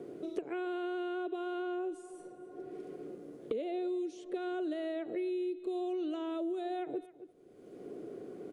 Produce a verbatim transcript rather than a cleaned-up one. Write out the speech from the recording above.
Trabaz, Euskal Herriko lau